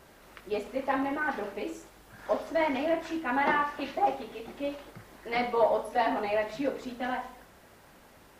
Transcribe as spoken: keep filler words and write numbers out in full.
Jestli tam nemá dopis od své nejlepší kamarádky Péky Kitky nebo od svého nejlepšího přítele.